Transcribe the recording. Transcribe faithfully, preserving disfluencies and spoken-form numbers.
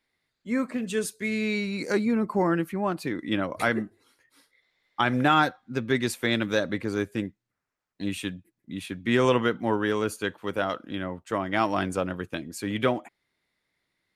you can just be a unicorn if you want to. You know, I'm I'm not the biggest fan of that because I think you should you should be a little bit more realistic without, you know, drawing outlines on everything. So you don't